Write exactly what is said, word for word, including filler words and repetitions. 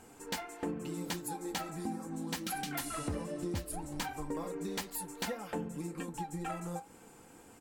Give it to me, baby, I'm waiting. We got all day to move, I'm out there to, yeah. We gon' keep it on up.